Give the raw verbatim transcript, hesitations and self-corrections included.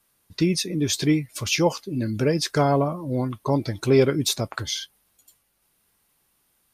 De tiidsindustry forsjocht yn in breed skala oan kant-en-kleare útstapkes.